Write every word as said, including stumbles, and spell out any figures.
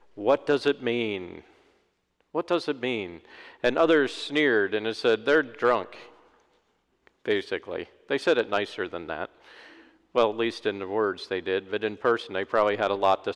What does it mean? What does it mean? And others sneered and said, they're drunk, basically. They said it nicer than that. Well, at least in the words they did, but in person they probably had a lot to